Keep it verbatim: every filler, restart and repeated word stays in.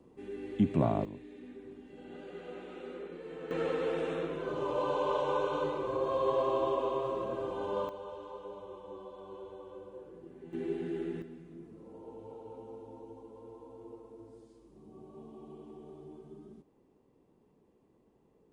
i plavo.